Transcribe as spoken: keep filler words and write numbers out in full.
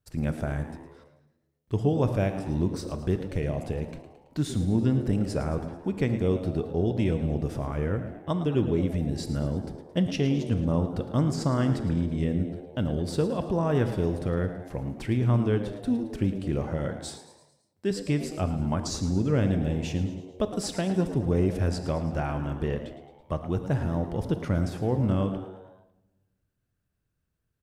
effect. The whole effect looks a bit chaotic. To smoothen things out, we can go to the audio modifier under the waviness node and change the mode to unsigned median and also apply a filter from three hundred to three kilohertz. This gives a much smoother animation, but the strength of the wave has gone down a bit. But with the help of the transform node,